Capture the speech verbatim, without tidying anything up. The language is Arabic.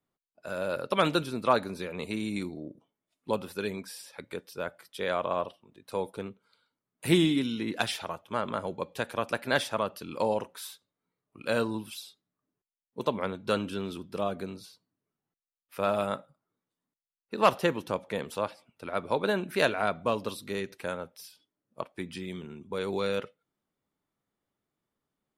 آه طبعا دنجنز اند دراجونز يعني هي ولورد اوف ذا رينجز حقت ذاك جي ار ار تولكن هي اللي اشهرت ما ما هو بابتكرت لكن اشهرت الاوركس والالفز وطبعا الدنجنز والدراجونز. ف هي ظهر تيبل توب جيم صح تلعبها. وبعدين في العاب بالدرز جيت كانت ار بي جي من باي وير